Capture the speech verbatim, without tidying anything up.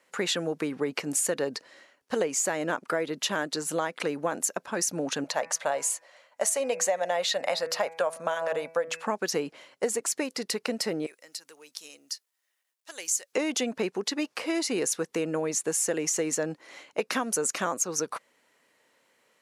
suppression will be reconsidered. Police say an upgraded charge is likely once a post-mortem takes place. A scene examination at a taped-off Mangere Bridge property is expected to continue into the weekend. Police are urging people to be courteous with their noise this silly season. It comes as councils are